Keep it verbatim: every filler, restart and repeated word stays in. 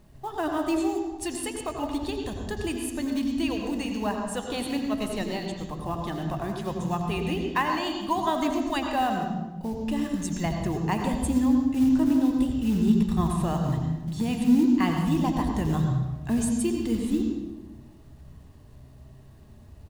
Pour un rendez-vous, tu le sais que c'est pas compliqué, t'as toutes les disponibilités au bout des doigts. Sur quinze mille professionnels, je peux pas croire qu'il y en a pas un qui va pouvoir t'aider. Allez, go rendez-vous point com! Au cœur du plateau, à Gatineau, une communauté unique prend forme. Bienvenue à Ville Appartement. Un style de vie